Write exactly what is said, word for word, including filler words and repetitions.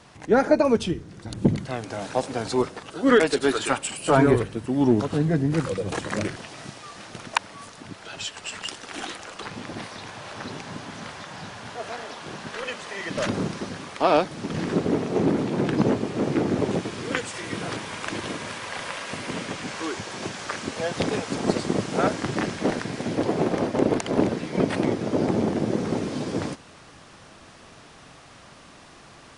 Яах гэдэг юм чи? Тайм тайм. Хоолн тайм зүгээр. Зүгээр байж байж зүгээр. Зүгээр. Одоо ингээд ингээд болоо. Аа.